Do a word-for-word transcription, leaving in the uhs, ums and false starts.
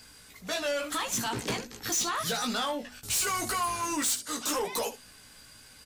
Ben er! Hi schat, en? Geslaagd? Ja nou, choco's! Croco!